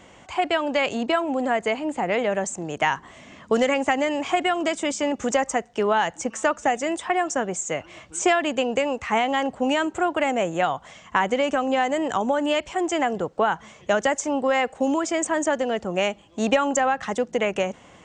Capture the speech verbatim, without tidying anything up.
해병대 이병문화제 행사를 열었습니다. 오늘 행사는 해병대 출신 부자 찾기와 즉석사진 촬영 서비스, 치어리딩 등 다양한 공연 프로그램에 이어 아들을 격려하는 어머니의 편지 낭독과 여자친구의 고무신 선서 등을 통해 입영자와 가족들에게